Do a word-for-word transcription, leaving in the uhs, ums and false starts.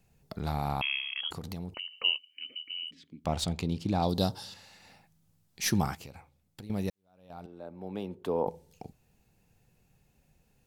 la ricordiamo, scomparso anche Niki Lauda. Schumacher, prima di arrivare al momento